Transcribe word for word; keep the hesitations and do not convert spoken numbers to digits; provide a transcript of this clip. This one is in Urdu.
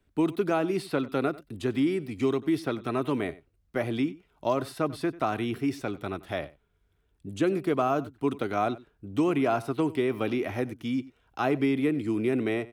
پرتگالی سلطنت جدید یورپی سلطنتوں میں پہلی اور سب سے تاریخی سلطنت ہے۔ جنگ کے بعد پرتگال دو ریاستوں کے ولی عہد کی آئیبیرین یونین میں